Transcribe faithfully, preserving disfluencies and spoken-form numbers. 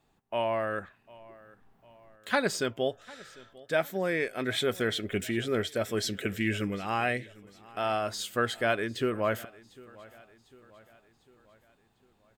are kind of simple. Definitely understood if there's some confusion. There's definitely some confusion when I uh, first got into it. When I